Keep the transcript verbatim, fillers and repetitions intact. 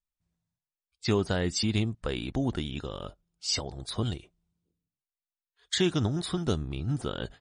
就在吉林北部的一个小农村里。这个农村的名字